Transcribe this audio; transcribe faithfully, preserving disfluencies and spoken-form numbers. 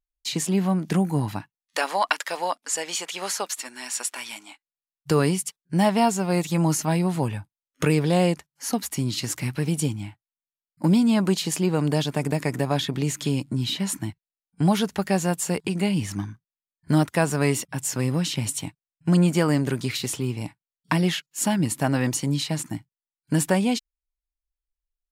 счастливым другого, того, от кого зависит его собственное состояние. То есть навязывает ему свою волю, проявляет собственническое поведение. Умение быть счастливым даже тогда, когда ваши близкие несчастны, может показаться эгоизмом. Но отказываясь от своего счастья, мы не делаем других счастливее, а лишь сами становимся несчастны. Настоящий